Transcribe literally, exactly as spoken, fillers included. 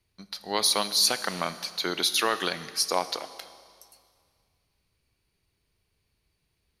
was on secondment to the struggling startup.